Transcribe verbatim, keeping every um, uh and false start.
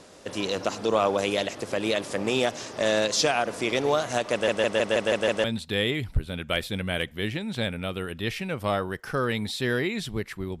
التي تحضرها وهي الاحتفالية الفنية شعر في غنوة هكذا. Wednesday presented by Cinematic Visions and another edition of our recurring series which we will